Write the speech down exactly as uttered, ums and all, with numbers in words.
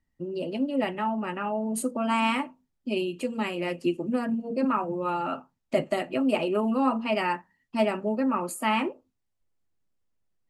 dạng giống như là nâu mà nâu sô cô la á, thì trưng mày là chị cũng nên mua cái màu ờ, tệp tệp giống vậy luôn đúng không, hay là hay là mua cái màu xám?